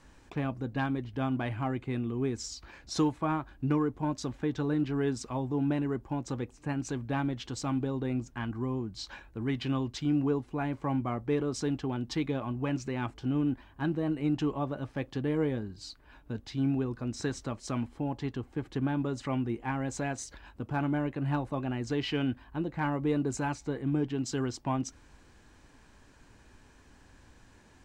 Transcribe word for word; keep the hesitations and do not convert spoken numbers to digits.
clear up the damage done by Hurricane Luis. So far, no reports of fatal injuries, although many reports of extensive damage to some buildings and roads. The regional team will fly from Barbados into Antigua on Wednesday afternoon and then into other affected areas. The team will consist of some forty to fifty members from the R S S, the Pan American Health Organization, and the Caribbean Disaster Emergency Response